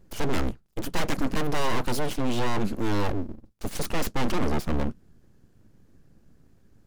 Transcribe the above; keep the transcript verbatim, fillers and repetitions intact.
przed nami. I tutaj tak naprawdę okazuje się, że to wszystko jest połączone ze sobą.